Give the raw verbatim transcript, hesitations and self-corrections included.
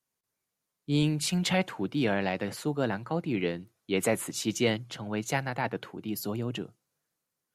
因清拆土地而来的苏格兰高地人也在此期间成为加拿大的土地所有者。